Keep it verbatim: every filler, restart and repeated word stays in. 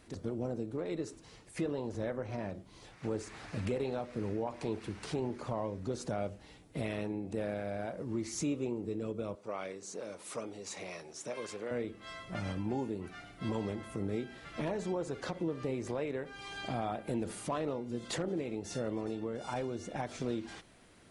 But one of the greatest feelings I ever had was getting up and walking to King Carl Gustav and uh, receiving the Nobel Prize uh, from his hands. That was a very uh, moving moment for me, as was a couple of days later uh, in the final, the terminating ceremony, where I was actually